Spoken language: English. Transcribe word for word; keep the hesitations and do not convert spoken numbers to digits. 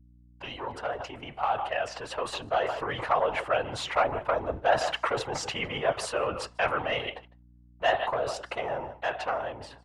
The Yuletide T V podcast is hosted by three college friends trying to find the best Christmas T V episodes ever made. That quest can, at times,